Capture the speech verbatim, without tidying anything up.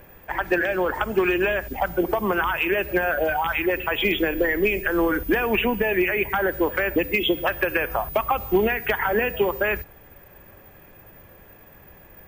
لحد الان والحمد لله نحب نطمن عائلاتنا عائلات حجيجنا الميامين انه لا وجود لاي حاله وفاه نتيجه التدافع، فقط هناك حالات وفاه